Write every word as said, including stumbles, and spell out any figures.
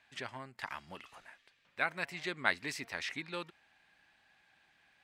جهان تأمل کند. در نتیجه مجلسی تشکیل داد